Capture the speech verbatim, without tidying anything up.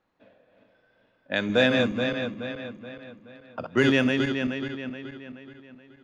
And then, and then, and then, and then, and then, a billion, billion, billion, billion, billion, billion.